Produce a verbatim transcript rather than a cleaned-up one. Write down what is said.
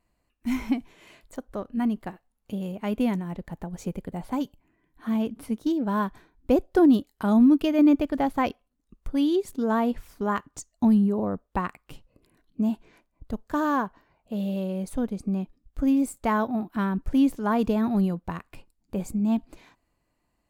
ちょっと何か、えー、アイデアのある方教えてください。はい、次はベッドに仰向けで寝てください。Please lie flat on your back ね、とか、えー、そうですね。Please, down, uh, please lie down on your back ですね。